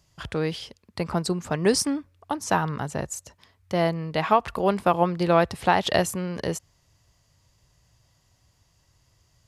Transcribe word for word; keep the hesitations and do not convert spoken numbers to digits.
durch den Konsum von Nüssen und Samen ersetzt. Denn der Hauptgrund, warum die Leute Fleisch essen, ist